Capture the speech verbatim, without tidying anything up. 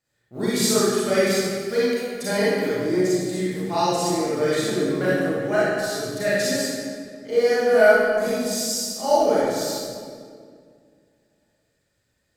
Research-based think tank of the Institute for Policy Innovation in the Metroplex of Texas, and uh, he's always